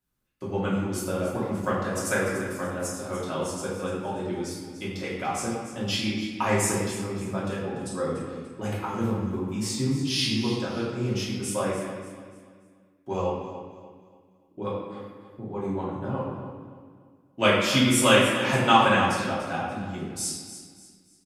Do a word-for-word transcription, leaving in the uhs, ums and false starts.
the woman who was the working front desk, because I was like front desk to hotels, because I feel like all they do is intake gossip. And she, I said, if you really think about Dead Woman's Road, like out of a movie suit, she looked up at me and she was like, well, well, what do you want to know? Like, she was like, had not been asked about that in years.